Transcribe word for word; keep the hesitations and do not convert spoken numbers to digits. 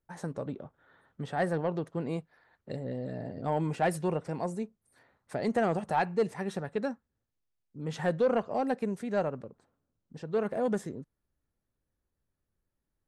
احسن طريقه. مش عايزك برضو تكون ايه، آه هو مش عايز يضرك، فاهم قصدي؟ فانت لما تروح تعدل في حاجه شبه كده، مش هتضرك اه، لكن في ضرر برضه. مش هتضرك قوي بس.